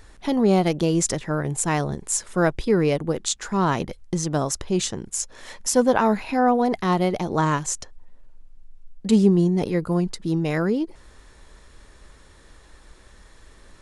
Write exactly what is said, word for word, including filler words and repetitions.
Henrietta gazed at her in silence for a period which tried Isabel's patience, so that our heroine added at last, "Do you mean that you're going to be married?"